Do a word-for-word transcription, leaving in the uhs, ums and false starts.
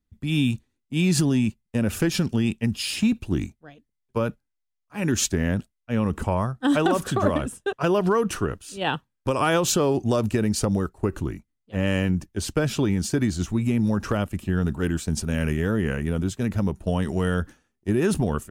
be easily and efficiently and cheaply. Right. But I understand. I own a car. I love to drive. I love road trips. Yeah. But I also love getting somewhere quickly. Yeah. And especially in cities, as we gain more traffic here in the greater Cincinnati area, you know, there's going to come a point where it is more efficient.